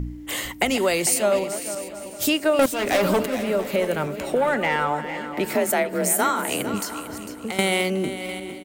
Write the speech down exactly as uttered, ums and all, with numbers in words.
Anyway, so he goes like, I hope you'll be okay that I'm poor now because I resigned. And